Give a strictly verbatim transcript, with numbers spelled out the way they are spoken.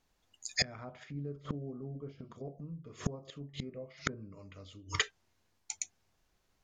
Er hat viele zoologische Gruppen, bevorzugt jedoch Spinnen untersucht.